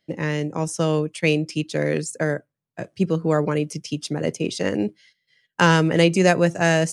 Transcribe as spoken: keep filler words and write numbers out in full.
and also train teachers or uh, people who are wanting to teach meditation. Um, and I do that with a